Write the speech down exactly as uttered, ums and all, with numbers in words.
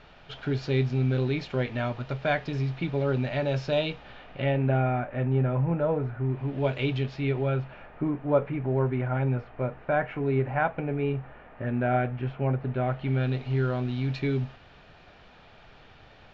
crusades in the Middle East right now, but the fact is these people are in the N S A, and uh, and you know, who knows who, who what agency it was, who what people were behind this, but factually it happened to me, and I uh, just wanted to document it here on the YouTube.